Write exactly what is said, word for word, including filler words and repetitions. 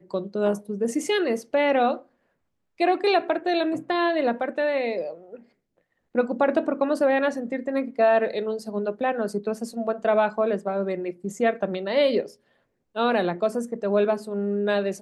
con todas tus decisiones, pero creo que la parte de la amistad y la parte de um, preocuparte por cómo se vayan a sentir tiene que quedar en un segundo plano. Si tú haces un buen trabajo, les va a beneficiar también a ellos. Ahora, la cosa es que te vuelvas una de